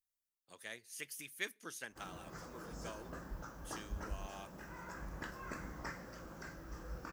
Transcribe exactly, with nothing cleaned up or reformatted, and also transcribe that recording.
Okay, sixty-fifth percentile outcome if we go to uh,